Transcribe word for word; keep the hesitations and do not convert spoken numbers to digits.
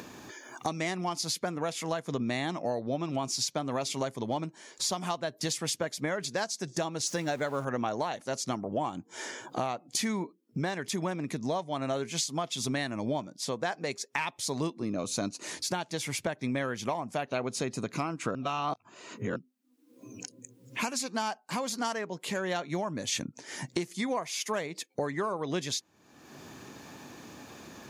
A man wants to spend the rest of their life with a man, or a woman wants to spend the rest of their life with a woman. Somehow that disrespects marriage. That's the dumbest thing I've ever heard in my life. That's number one. Uh, two men or two women could love one another just as much as a man and a woman. So that makes absolutely no sense. It's not disrespecting marriage at all. In fact, I would say to the contrary. Uh, here. How does it not, how is it not able to carry out your mission? If you are straight or you're a religious